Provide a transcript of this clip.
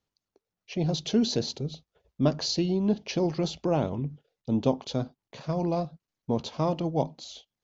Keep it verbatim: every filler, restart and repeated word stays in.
She has two sisters, Maxine Childress Brown and Doctor Kaula Mortada Watts.